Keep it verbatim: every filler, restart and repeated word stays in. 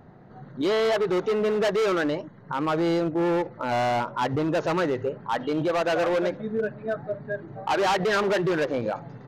ये अभी दो तीन दिन का दिए उन्होंने, हम अभी उनको आठ दिन का समय देते, आठ दिन के बाद अगर वो नहीं, अभी आठ दिन हम कंटिन्यू रखेंगे।